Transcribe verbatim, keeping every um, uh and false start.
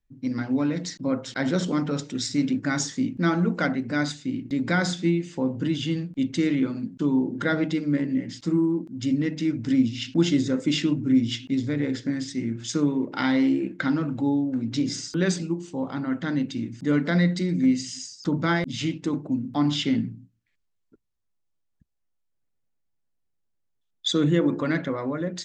in my wallet, but I just want us to see the gas fee. Now look at the gas fee. The gas fee for bridging Ethereum to Gravity Mainnet through the native bridge, which is the official bridge, is very expensive. So I cannot go with this. Let's look for an alternative. The alternative is to buy G token on chain. So here we connect our wallet.